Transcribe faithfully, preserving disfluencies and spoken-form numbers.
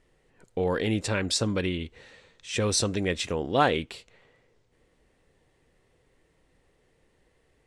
or anytime somebody shows something that you don't like,